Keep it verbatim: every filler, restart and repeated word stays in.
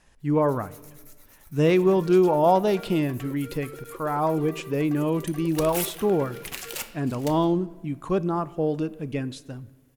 You are right. They will do all they can to retake the corral which they know to be well stored, and alone you could not hold it against them.